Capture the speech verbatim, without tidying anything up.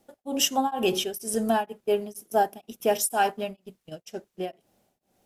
konuşmalar geçiyor. Sizin verdikleriniz zaten ihtiyaç sahiplerine gitmiyor. Çöple